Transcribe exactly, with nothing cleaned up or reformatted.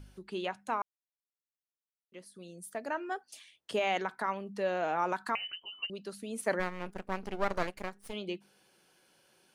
che Yatta su Instagram, che è l'account all'account seguito su Instagram per quanto riguarda le creazioni dei